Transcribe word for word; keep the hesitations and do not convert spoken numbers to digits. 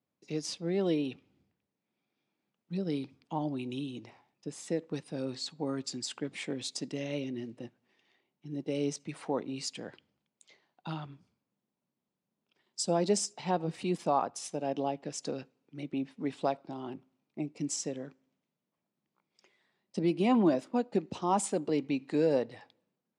It's really, really all we need to sit with those words and scriptures today and in the in the days before Easter. Um, so I just have a few thoughts that I'd like us to maybe reflect on and consider. To begin with, what could possibly be good